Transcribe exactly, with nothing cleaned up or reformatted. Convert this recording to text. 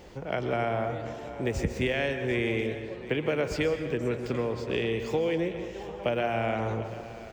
a las necesidades de preparación de nuestros eh, jóvenes para